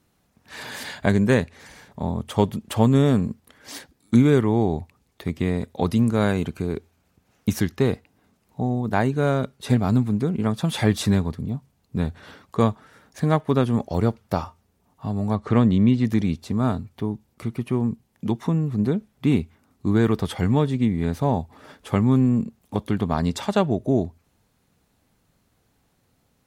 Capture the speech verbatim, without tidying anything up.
아, 근데, 어, 저, 저는 의외로 되게 어딘가에 이렇게 있을 때, 어, 나이가 제일 많은 분들이랑 참 잘 지내거든요. 네. 그러니까 생각보다 좀 어렵다. 아, 뭔가 그런 이미지들이 있지만 또 그렇게 좀 높은 분들이 의외로 더 젊어지기 위해서 젊은 것들도 많이 찾아보고